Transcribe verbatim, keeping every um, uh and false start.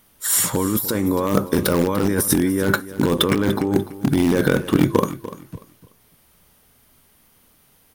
Foruzaingoa eta Guardia Zibilak gotorleku bilakaturikoa.